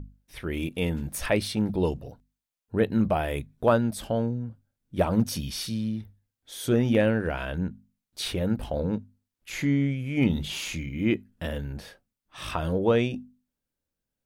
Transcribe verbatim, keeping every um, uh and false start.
three in Caixin Global, written by Guan Cong, Yang Jixi, Sun Yanran, Qian Tong, Qu Yunxu, and Han Wei.